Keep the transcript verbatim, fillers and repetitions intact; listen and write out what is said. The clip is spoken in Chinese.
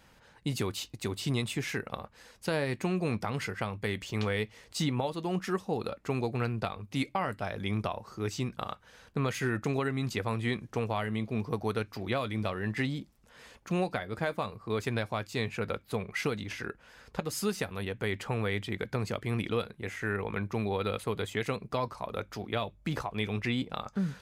一九九七年去世啊，在中共党史上被评为继毛泽东之后的中国共产党第二代领导核心啊，那么是中国人民解放军中华人民共和国的主要领导人之一，中国改革开放和现代化建设的总设计师。他的思想呢也被称为这个邓小平理论，也是我们中国的所有的学生高考的主要必考内容之一啊。嗯，